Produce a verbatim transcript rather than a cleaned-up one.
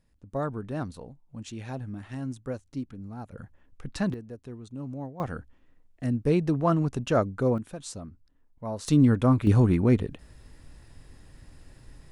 The barber damsel, when she had him a hand's breadth deep in lather, pretended that there was no more water, and bade the one with the jug go and fetch some, while Señor Don Quixote waited.